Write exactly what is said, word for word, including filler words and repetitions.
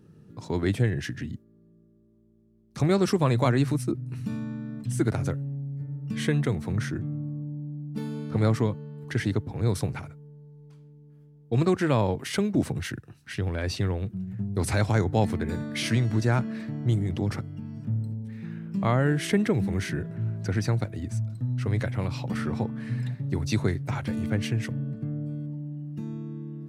和维权人士之一。滕彪的书房里挂着一幅字，四个大字儿，身正逢时。滕彪说这是一个朋友送他的。我们都知道生不逢时是用来形容有才华有抱负的人时运不佳，命运多舛，而身正逢时则是相反的意思，说明赶上了好时候，有机会大展一番身手。